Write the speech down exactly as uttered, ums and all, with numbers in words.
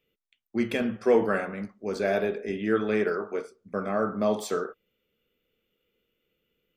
Weekend programming was added a year later with Bernard Meltzer